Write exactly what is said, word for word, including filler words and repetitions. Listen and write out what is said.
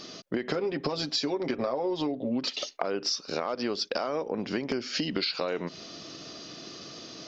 Wir können die Position genauso gut als Radius r und Winkel Phi beschreiben.